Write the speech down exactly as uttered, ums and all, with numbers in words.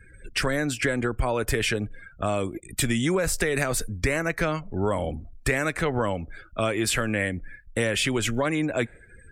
transgender politician uh, to the U S State House. Danica Roem. Danica Roem uh, is her name. Uh, she was running a